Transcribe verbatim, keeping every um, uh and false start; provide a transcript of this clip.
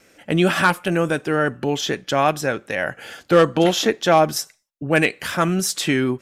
And you have to know that there are bullshit jobs out there. There are bullshit jobs when it comes to